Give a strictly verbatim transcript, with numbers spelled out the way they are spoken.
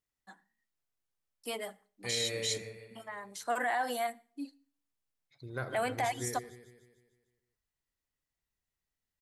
كده مش مش إيه. مش حر قوي يعني. لو لا انت مش عايز تحفر. بي...